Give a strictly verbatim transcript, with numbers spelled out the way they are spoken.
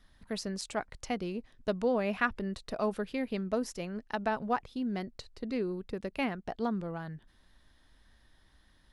Dickerson struck Teddy. The boy happened to overhear him boasting about what he meant to do to the camp at Lumber Run.